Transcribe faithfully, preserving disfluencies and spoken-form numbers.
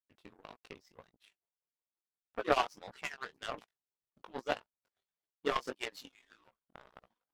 do well, Casey Lynch. Pretty awesome little handwritten note. How cool is that? He also gives you uh,